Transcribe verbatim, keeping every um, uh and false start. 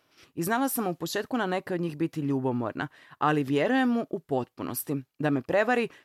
I znala sam u početku na neke od njih biti ljubomorna, ali vjerujem mu u potpunosti. Da me prevari